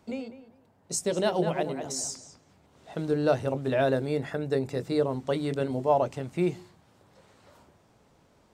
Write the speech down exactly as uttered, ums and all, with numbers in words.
استغناؤه عن الناس. الحمد لله رب العالمين حمدا كثيرا طيبا مباركا فيه،